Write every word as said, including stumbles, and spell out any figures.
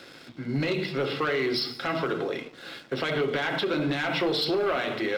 make the phrase comfortably. If I go back to the natural slur idea,